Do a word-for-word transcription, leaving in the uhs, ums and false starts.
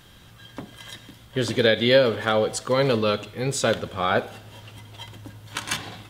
Here's a good idea of how it's going to look inside the pot.